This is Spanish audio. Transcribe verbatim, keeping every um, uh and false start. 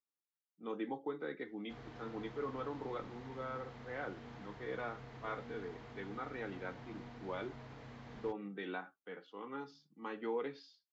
nos dimos cuenta de que Juní- San Junípero no era un lugar, un lugar real, sino que era parte de, de una realidad virtual donde las personas mayores